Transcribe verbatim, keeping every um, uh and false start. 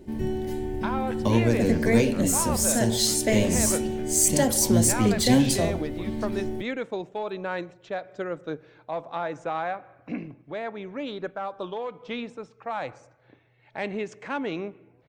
Over the greatness of such space, steps must be gentle. With you from this beautiful forty-ninth chapter of the of Isaiah, where we read about the Lord Jesus Christ and his coming